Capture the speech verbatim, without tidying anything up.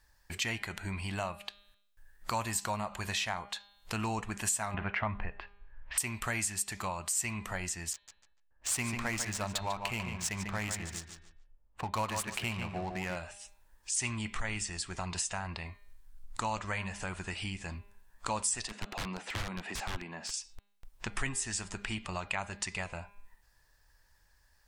of Jacob whom he loved. God is gone up with a shout, the Lord with the sound of a trumpet. Sing praises to God, sing praises. Sing, sing praises, praises unto our King, King, sing praises. For God, God is the King of all the earth. Sing ye praises with understanding. God reigneth over the heathen. God sitteth upon the throne of his holiness. The princes of the people are gathered together.